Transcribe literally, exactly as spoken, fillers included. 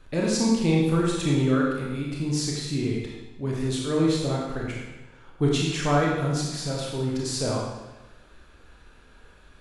Edison came first to New York in eighteen sixty-eight with his early stock printer, which he tried unsuccessfully to sell.